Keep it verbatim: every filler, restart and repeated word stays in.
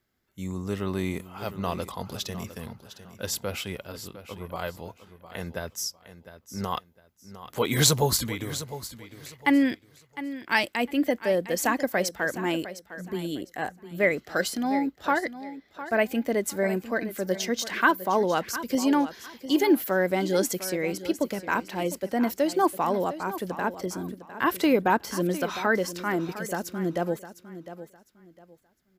you literally have not accomplished anything, especially as a revival, and that's not what you're supposed to be doing. And and I I think that the the sacrifice part might be a very personal part, but I think that it's very important for the church to have follow-ups, because, you know, even for evangelistic series, people get baptized, but then if there's no follow-up after the baptism, after your baptism is the hardest time, because that's when the devil